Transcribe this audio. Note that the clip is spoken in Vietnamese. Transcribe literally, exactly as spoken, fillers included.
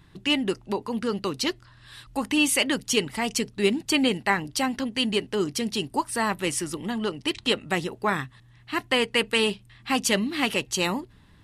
tiên được Bộ Công Thương tổ chức. Cuộc thi sẽ được triển khai trực tuyến trên nền tảng trang thông tin điện tử Chương trình Quốc gia về sử dụng năng lượng tiết kiệm và hiệu quả h t t p hai chấm hai gạch chéo